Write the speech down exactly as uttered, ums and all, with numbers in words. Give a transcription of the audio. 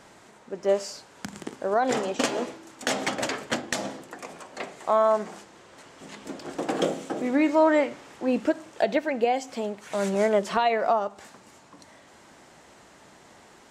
with this, a running issue. Um, we reloaded, we put a different gas tank on here, and it's higher up.